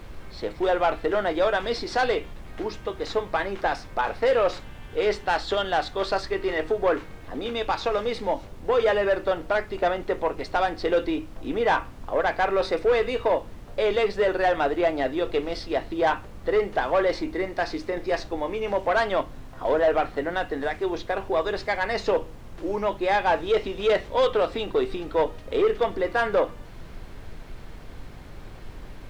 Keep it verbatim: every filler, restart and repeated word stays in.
se fue al Barcelona y ahora Messi sale, justo que son panitas, parceros. Estas son las cosas que tiene el fútbol. A mí me pasó lo mismo, voy al Everton prácticamente porque estaba Ancelotti, y mira, ahora Carlos se fue, dijo. El ex del Real Madrid añadió que Messi hacía treinta goles y treinta asistencias como mínimo por año. Ahora el Barcelona tendrá que buscar jugadores que hagan eso, uno que haga diez y diez, otro cinco y cinco, e ir completando.